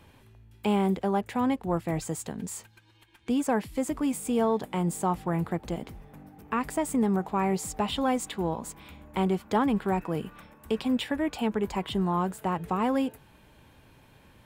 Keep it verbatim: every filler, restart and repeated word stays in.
And electronic warfare systems. These are physically sealed and software encrypted. Accessing them requires specialized tools, and if done incorrectly, it can trigger tamper detection logs that violate